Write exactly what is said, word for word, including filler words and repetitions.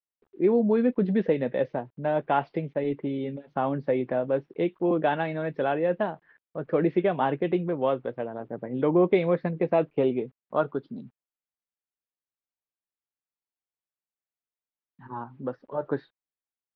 ये वो मूवी में कुछ भी सही नहीं था ऐसा, ना कास्टिंग सही थी ना साउंड सही था, बस एक वो गाना इन्होंने चला दिया था और थोड़ी सी क्या मार्केटिंग पे बहुत पैसा डाला था भाई, लोगों के इमोशन के साथ खेल गए और कुछ नहीं। हाँ बस और कुछ।